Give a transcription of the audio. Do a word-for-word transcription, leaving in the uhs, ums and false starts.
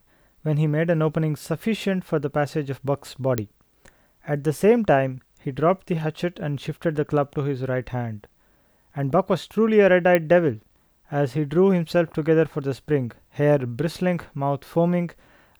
when he made an opening sufficient for the passage of Buck's body. At the same time, he dropped the hatchet and shifted the club to his right hand. And Buck was truly a red-eyed devil, as he drew himself together for the spring, hair bristling, mouth foaming,